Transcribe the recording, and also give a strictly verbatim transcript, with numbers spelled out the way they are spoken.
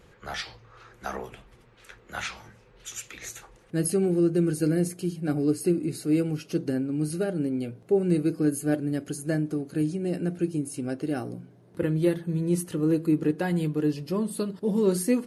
нашого народу, нашого суспільства. На цьому Володимир Зеленський наголосив і в своєму щоденному зверненні. Повний виклад звернення президента України наприкінці матеріалу. Прем'єр-міністр Великої Британії Борис Джонсон оголосив